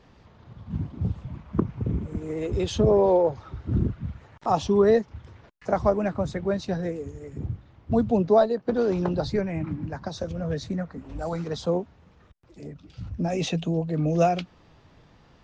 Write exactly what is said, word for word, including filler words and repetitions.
Eh, eso, a su vez, trajo algunas consecuencias de, de, muy puntuales, pero de inundaciones en las casas de algunos vecinos, que el agua ingresó, eh, nadie se tuvo que mudar